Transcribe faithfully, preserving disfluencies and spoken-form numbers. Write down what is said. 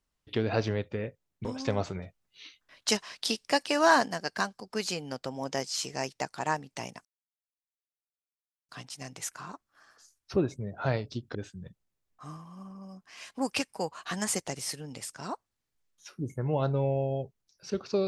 影響で始めておしてますね。じゃあ、きっかけは、なんか韓国人の友達がいたからみたいな感じなんですか？そうですね。はい、きっかけですね。ああ、もう結構話せたりするんですか？そうですね。もうあの、それこそ